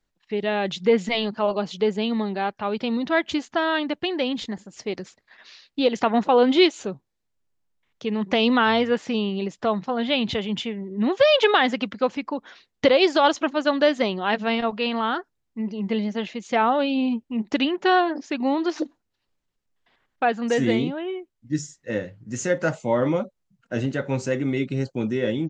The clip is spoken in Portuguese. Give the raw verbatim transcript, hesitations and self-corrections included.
feira de desenho, que ela gosta de desenho, mangá e tal, e tem muito artista independente nessas feiras. E eles estavam falando disso, que não tem mais, assim, eles estão falando, gente, a gente não vende mais aqui, porque eu fico três horas para fazer um desenho. Aí vem alguém lá, in- inteligência artificial, e em trinta segundos faz um Sim, desenho e. de, é, de certa forma, a gente já consegue meio que responder aí